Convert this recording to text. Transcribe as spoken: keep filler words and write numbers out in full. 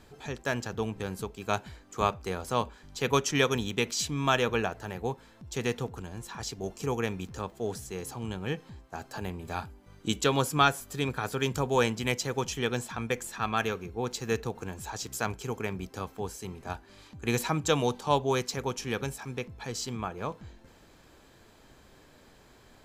팔 단 자동 변속기가 조합되어서 제거 출력은 이백십 마력을 나타내고 최대 토크는 사십오 킬로그램 미터 포스의 성능을 나타냅니다. 이 점 오 스마트 스트림 가솔린 터보 엔진의 최고 출력은 삼백사 마력이고 최대 토크는 사십삼 킬로그램 미터 포스입니다. 그리고 삼 점 오 터보의 최고 출력은 삼백팔십 마력,